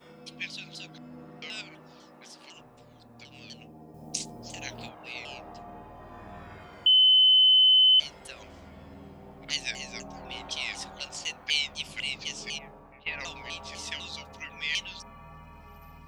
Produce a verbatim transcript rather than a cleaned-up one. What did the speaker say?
Penso nel suo questo sarà convinto. Esattamente isso, quando você tem diferente assim, geralmente se usa por menos